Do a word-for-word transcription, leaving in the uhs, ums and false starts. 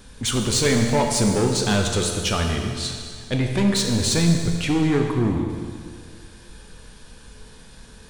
with the same thought symbols as does the Chinese, and he thinks in the same peculiar groove.